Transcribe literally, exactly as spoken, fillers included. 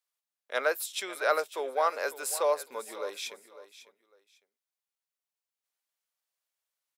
And let's choose L F O one as the source modulation.